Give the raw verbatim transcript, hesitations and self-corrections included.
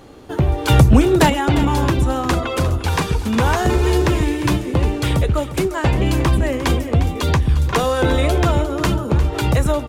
Mwimba ya moto mami eko kinga ite bolingo ezo